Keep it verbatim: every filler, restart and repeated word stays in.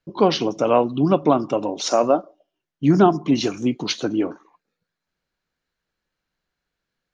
Un cos lateral d'una planta d'alçada i un ampli jardí posterior.